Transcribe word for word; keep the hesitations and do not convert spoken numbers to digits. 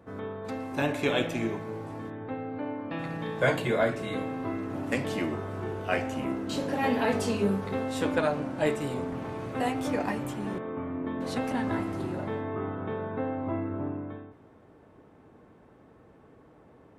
Thank you, I T U. Thank you, I T U. Thank you, I T U. Shukran, I T U. Shukran, I T U. Thank you, I T U. Shukran, I T U.